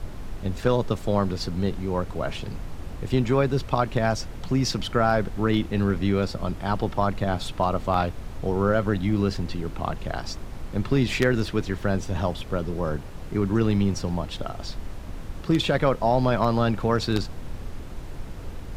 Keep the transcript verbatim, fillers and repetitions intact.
and fill out the form to submit your question. If you enjoyed this podcast, please subscribe, rate, and review us on Apple Podcasts, Spotify, or wherever you listen to your podcast. And please share this with your friends to help spread the word. It would really mean so much to us. Please check out all my online courses